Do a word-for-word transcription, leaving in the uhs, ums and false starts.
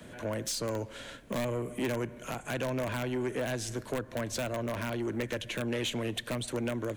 point. So, uh, you know, it, I don't know how you, as the court points out, I don't know how you would make that determination when it comes to a number of